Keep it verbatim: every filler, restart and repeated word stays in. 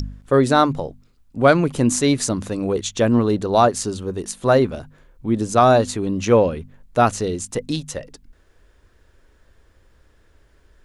For example, when we conceive something which generally delights us with its flavour, we desire to enjoy, that is, to eat it.